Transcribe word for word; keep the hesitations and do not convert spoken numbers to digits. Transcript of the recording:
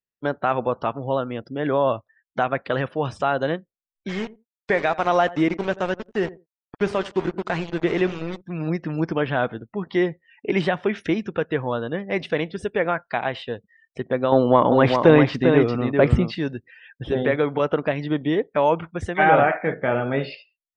aumentava, botava um rolamento melhor, dava aquela reforçada, né? E pegava na ladeira e começava a descer. O pessoal descobriu que o carrinho de bebê ele é muito, muito, muito mais rápido. Porque ele já foi feito para ter roda, né? É diferente de você pegar uma caixa, você pegar uma, uma, uma estante, entendeu? Não entendeu? Faz sentido. Você Sim. pega e bota no carrinho de bebê, é óbvio que vai ser melhor. Caraca, cara, mas